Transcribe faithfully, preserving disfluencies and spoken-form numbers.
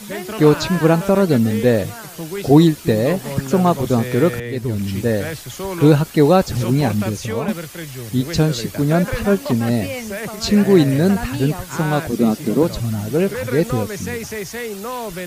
학교 친구랑 떨어졌는데 고일 때 특성화고등학교를 가게 되었는데 그 학교가 적응이 안 돼서 이천십구 년 팔월쯤에 친구 있는 다른 특성화고등학교로 전학을 가게 되었습니다.